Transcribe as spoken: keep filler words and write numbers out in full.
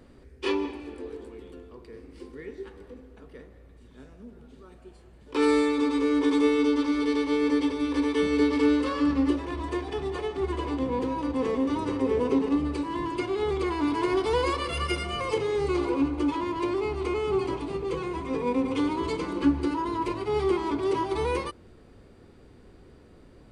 Okay, really? Okay, I don't know. You like this?